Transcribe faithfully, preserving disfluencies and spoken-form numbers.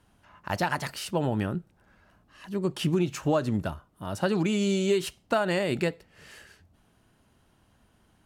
아작아작 씹어 먹으면 아주 그 기분이 좋아집니다. 아, 사실 우리의 식단에 이게